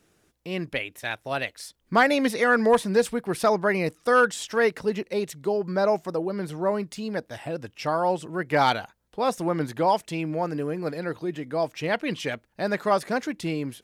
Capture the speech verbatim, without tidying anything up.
in Bates Athletics. My name is Aaron Morrison. This week we're celebrating a third straight Collegiate Eights gold medal for the women's rowing team at the head of the Charles Regatta. Plus, the women's golf team won the New England Intercollegiate Golf Championship, and the cross-country teams